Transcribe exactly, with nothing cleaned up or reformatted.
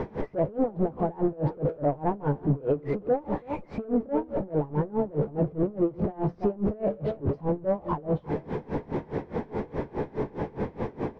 Seguimos mejorando este programa de éxito, siempre de la mano del comercio minorista, siempre escuchando a los